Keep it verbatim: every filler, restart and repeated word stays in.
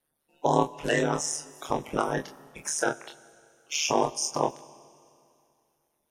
All players complied except shortstop.